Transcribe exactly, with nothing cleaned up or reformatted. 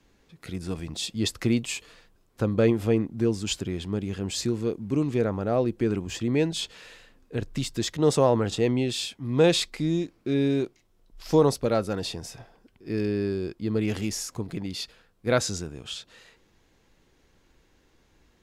queridos ouvintes. E este queridos também vem deles os três, Maria Ramos Silva, Bruno Vieira Amaral e Pedro Buxeri Mendes, artistas que não são almas gêmeas, mas que uh, foram separados à nascença. Uh, e a Maria ri-se, como quem diz, graças a Deus.